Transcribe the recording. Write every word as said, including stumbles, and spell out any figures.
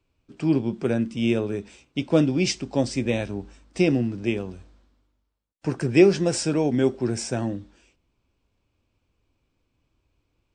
turbo perante ele, e quando isto considero, temo-me dele. Porque Deus macerou o meu coração